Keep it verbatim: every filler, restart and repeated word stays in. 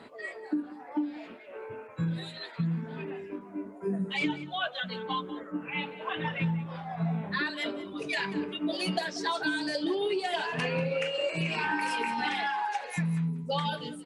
I am more than a conqueror. I am more than a conqueror. Hallelujah. You believe that? Shout hallelujah. Amen. God is